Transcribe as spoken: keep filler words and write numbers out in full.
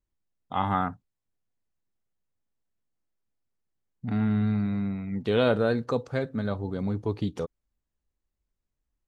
Ajá. Mm, yo la verdad el Cuphead me lo jugué muy poquito.